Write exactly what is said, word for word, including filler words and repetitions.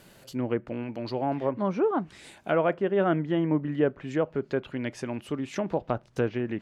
qui nous répond. Bonjour Ambre. Bonjour. Alors acquérir un bien immobilier à plusieurs peut être une excellente solution pour partager les